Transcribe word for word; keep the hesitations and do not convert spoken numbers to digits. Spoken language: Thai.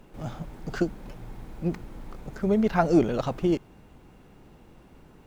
คือคือไม่มีทางอื่นเลยเหรอครับพี่